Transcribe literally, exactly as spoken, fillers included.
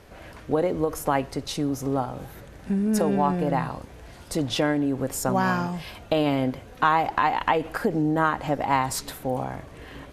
what it looks like to choose love, mm. to walk it out, to journey with someone. Wow. And I, I, I could not have asked for